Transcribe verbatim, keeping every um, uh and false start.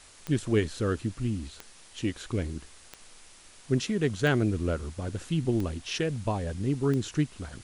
"This way, sir, if you please," she exclaimed. When she had examined the letter by the feeble light shed by a neighboring street lamp,